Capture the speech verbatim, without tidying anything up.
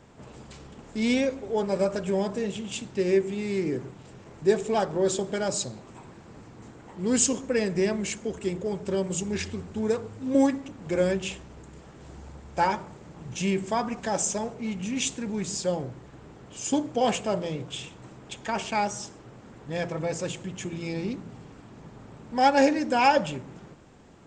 E na data de ontem a gente teve, deflagrou essa operação. Nos surpreendemos porque encontramos uma estrutura muito grande, tá? De fabricação e distribuição, supostamente, de cachaça, né? Através dessas pitulinhas aí. Mas, na realidade,